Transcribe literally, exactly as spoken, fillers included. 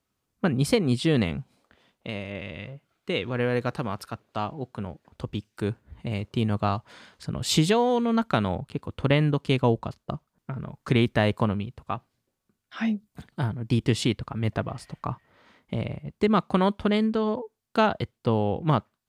まあ、にせんにじゅうねん、えー、で我々が多分扱った多くのトピック、えー、っていうのがその市場の中の結構トレンド系が多かった。あのクリエイターエコノミーとか、はい、あの ディーツーシー とかメタバースとか、えー、でまあこのトレンドがえっとまあ